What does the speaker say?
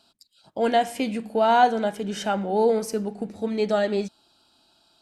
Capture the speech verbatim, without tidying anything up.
On a fait du quad, on a fait du chameau, on s'est beaucoup promené dans la méditerranée.